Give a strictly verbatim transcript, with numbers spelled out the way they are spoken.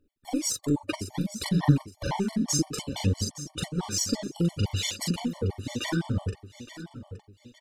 Facebook is used to manage parents and teachers to master English together with each other.